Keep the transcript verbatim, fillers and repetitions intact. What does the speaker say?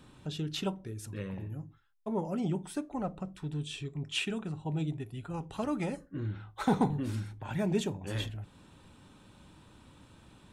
사실 칠억대에 있었거든요. 네. 그러면 아니 역세권 아파트도 지금 칠억에서 허맥인데 네가 팔억에? 음. 말이 안 되죠, 사실은. 네.